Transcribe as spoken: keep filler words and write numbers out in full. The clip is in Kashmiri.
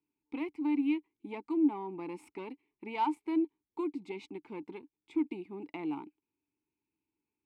پرٛٮ۪تھ ؤرۍ یکم نومبرس کر ریاستن کُٹ جشنہٕ خٲطرٕ چھُٹی ہُنٛد اعلان۔